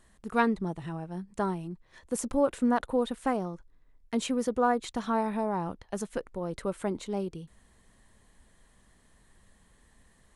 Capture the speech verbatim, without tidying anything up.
The grandmother, however, dying, the support from that quarter failed, and she was obliged to hire her out as a footboy to a French lady.